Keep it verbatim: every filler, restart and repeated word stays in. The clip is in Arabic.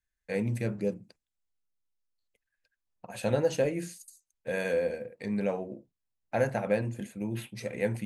عيني فيها بجد. عشان انا شايف آه ان لو انا تعبان في الفلوس وشقيان